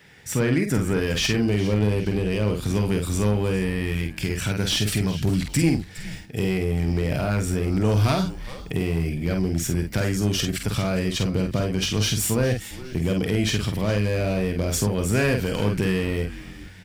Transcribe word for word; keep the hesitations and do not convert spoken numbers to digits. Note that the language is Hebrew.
ישראלית, אז השם יובל בן אריהו יחזור ויחזור כאחד השפים הבולטים מאז, אם לא ה, גם במסעדת טייזו שנפתחה שם ב-אלפיים ושלוש עשרה, וגם איי שחברה אליה בעשור הזה, ועוד